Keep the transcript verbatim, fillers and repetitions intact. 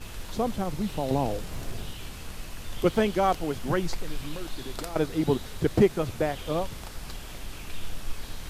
sometimes we fall off. But thank God for his grace and his mercy that God is able to pick us back up.